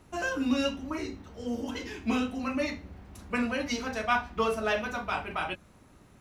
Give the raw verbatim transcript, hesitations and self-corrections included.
มือกูไม่โอ้ยมือกูมันไม่มันไม่ดีเข้าใจป่ะโดนสไลด์มันก็จะบาดเป็นบาดเป็น